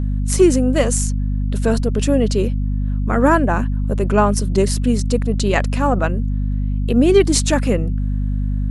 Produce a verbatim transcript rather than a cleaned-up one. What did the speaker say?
Seizing this, the first opportunity, Miranda, with a glance of displeased dignity at Caliban, immediately struck in.